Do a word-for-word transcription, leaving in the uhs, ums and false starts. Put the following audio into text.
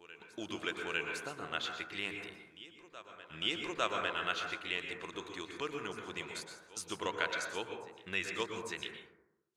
Удовлетвореността на нашите клиенти. Ние продаваме на нашите клиенти продукти от първа необходимост, с добро качество, на изгодни цени.